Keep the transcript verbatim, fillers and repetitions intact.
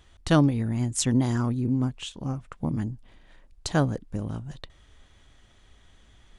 Tell me your answer now, you much-loved woman. Tell it, beloved.